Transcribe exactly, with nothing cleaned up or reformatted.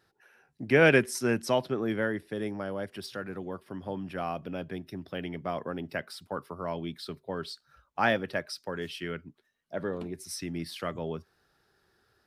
Good. It's it's ultimately very fitting. My wife just started a work from home job, and I've been complaining about running tech support for her all week. So of course, I have a tech support issue, and everyone gets to see me struggle with